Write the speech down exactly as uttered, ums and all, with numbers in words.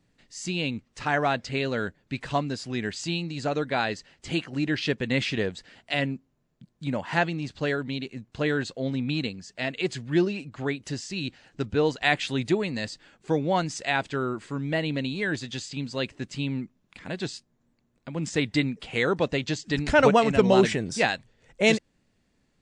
seeing Tyrod Taylor become this leader, seeing these other guys take leadership initiatives, and you know, having these player meet- players-only meetings. And it's really great to see the Bills actually doing this for once after, for many, many years. It just seems like the team kind of just, I wouldn't say didn't care, but they just didn't kind of went with the motions. Of, yeah. And